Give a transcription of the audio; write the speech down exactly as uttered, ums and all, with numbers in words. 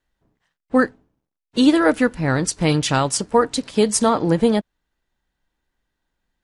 Were either of your parents paying child support to kids not living at